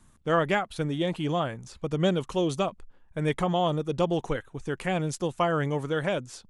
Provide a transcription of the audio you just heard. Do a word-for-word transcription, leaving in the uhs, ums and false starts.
There are gaps in the Yankee lines, but the men have closed up, and they come on at the double quick with their cannon still firing over their heads.